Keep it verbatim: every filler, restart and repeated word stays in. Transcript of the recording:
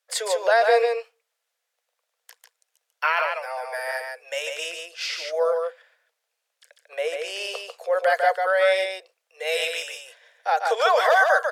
to eleven? I don't know, man. Maybe, sure. Maybe quarterback upgrade. Maybe. Uh, Khalil Herbert.